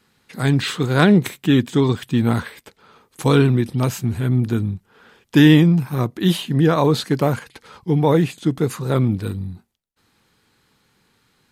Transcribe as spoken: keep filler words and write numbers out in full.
Ein Schrank geht durch die Nacht, voll mit nassen Hemden, den hab ich mir ausgedacht, um euch zu befremden.